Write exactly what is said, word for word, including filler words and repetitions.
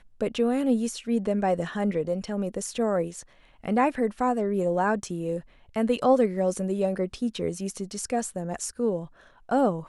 But Joanna used to read them by the hundred and tell me the stories, and I've heard Father read aloud to you, and the older girls and the younger teachers used to discuss them at school. Oh,